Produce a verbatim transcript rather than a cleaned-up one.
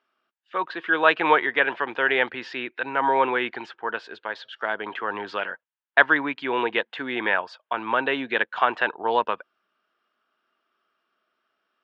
Folks, if you're liking what you're getting from thirty M P C, the number one way you can support us is by subscribing to our newsletter. Every week you only get two emails. On Monday you get a content roll-up of